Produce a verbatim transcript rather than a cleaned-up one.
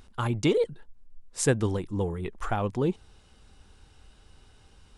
"I did," said the late laureate proudly.